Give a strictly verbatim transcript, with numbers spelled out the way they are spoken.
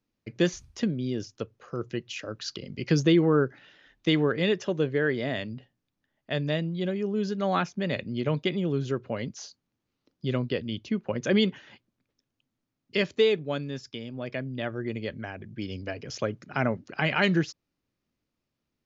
Like, this to me is the perfect Sharks game because they were they were in it till the very end, and then, you know, you lose it in the last minute and you don't get any loser points. You don't get any two points. I mean, if they had won this game, like, I'm never going to get mad at beating Vegas. Like, I don't I, I understand